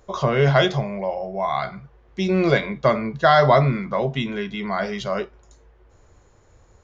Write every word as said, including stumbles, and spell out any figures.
佢喺銅鑼灣邊靈頓街揾唔到便利店買汽水